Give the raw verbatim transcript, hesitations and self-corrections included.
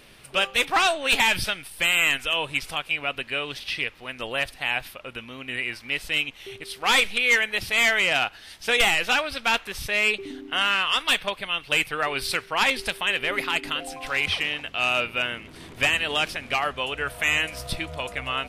But they probably have some fans. Oh, he's talking about the ghost ship when the left half of the moon is missing. It's right here in this area. So yeah, as I was about to say, uh, on my Pokemon playthrough, I was surprised to find a very high concentration of um, Vanilluxe and Garbodor fans to Pokemon.